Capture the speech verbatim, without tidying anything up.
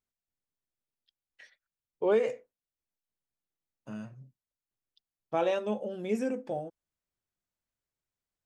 Oi, ah, valendo um mísero ponto.